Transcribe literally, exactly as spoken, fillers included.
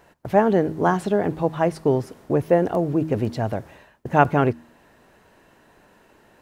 are found in Lassiter and Pope High Schools within a week of each other. The Cobb County